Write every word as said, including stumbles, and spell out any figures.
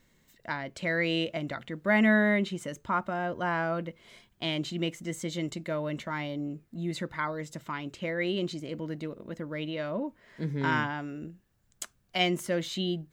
uh, Terry and Doctor Brenner, and she says Papa out loud. And she makes a decision to go and try and use her powers to find Terry, and she's able to do it with a radio. Mm-hmm. Um, and so she